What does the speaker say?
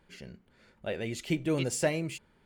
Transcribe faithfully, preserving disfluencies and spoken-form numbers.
Like they just keep doing the same shit